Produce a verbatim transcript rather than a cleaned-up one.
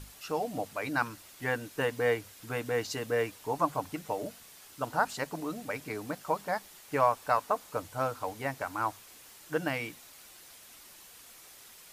số một bảy năm trên T B V B C B của Văn phòng Chính phủ, Đồng Tháp sẽ cung ứng bảy triệu mét khối cát cho cao tốc Cần Thơ - Hậu Giang - Cà Mau. Đến nay,